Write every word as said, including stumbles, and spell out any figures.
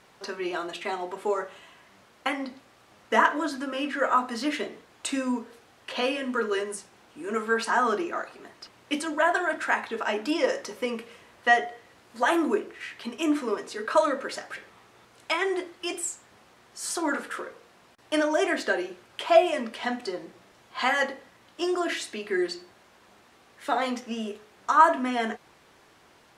relativity on this channel before, and that was the major opposition to Kay and Berlin's universality argument. It's a rather attractive idea to think that language can influence your color perception. And it's sort of true. In a later study, Kay and Kempton had English speakers find the odd man